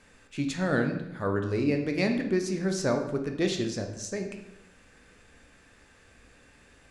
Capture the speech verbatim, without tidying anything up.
She turned hurriedly and began to busy herself with the dishes at the sink.